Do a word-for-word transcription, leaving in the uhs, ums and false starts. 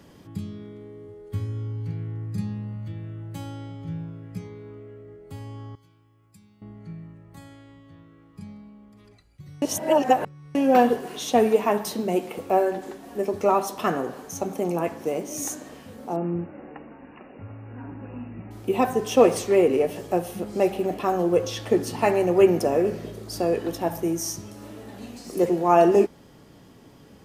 Just I'm going to uh, show you how to make a little glass panel, something like this. Um, you have the choice really of, of making a panel which could hang in a window, so it would have these little wire loops.